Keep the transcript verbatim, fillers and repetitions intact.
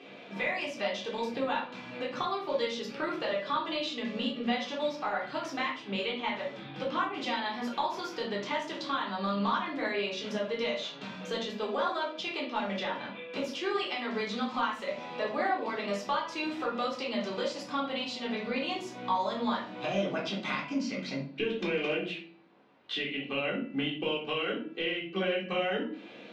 Various vegetables throughout. The colorful dish is proof that a combination of meat and vegetables are a cook's match made in heaven. The Parmigiana has also stood the test of time among modern variations of the dish, such as the well-loved chicken Parmigiana. It's truly an original classic that we're awarding a spot to for boasting a delicious combination of ingredients all in one. Hey, what you packing, Simpson? Just my lunch. Chicken parm, meatball parm, eggplant parm.